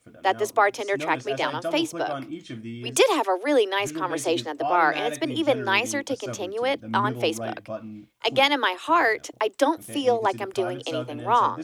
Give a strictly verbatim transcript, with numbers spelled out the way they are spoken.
that this bartender tracked me down on Facebook. We did have a really nice conversation at the bar, and it's been even nicer to continue it on Facebook. Again, in my heart, I don't feel like I'm doing anything wrong.